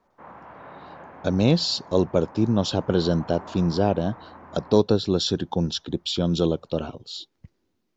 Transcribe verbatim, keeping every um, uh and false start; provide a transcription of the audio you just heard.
A més, el partit no s'ha presentat fins ara a totes les circumscripcions electorals.